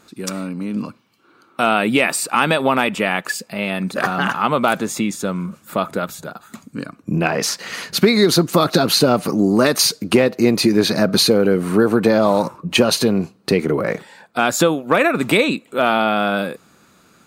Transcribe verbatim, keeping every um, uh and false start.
You know what I mean? Like, uh, yes, I'm at One-Eyed Jack's, and um, I'm about to see some fucked up stuff. Yeah. Nice. Speaking of some fucked up stuff, let's get into this episode of Riverdale. Justin, take it away. Uh, so right out of the gate, uh,